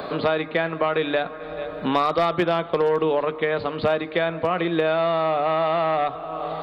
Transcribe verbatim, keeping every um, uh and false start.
സംസാരിക്കാൻ പാടില്ല, മാതാപിതാക്കളോട് ഉറക്കെ സംസാരിക്കാൻ പാടില്ല.